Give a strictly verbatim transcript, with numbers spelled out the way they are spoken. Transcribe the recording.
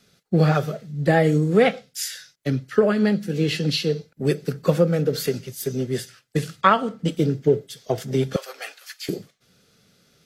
who have direct employment relationship with the government of Saint Kitts and Nevis without the input of the government of Cuba.